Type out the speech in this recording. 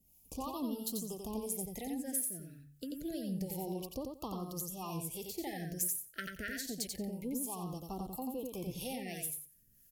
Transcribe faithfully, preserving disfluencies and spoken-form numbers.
claramente os detalhes da transação, incluindo o valor total dos reais retirados, a taxa de câmbio usada para converter reais,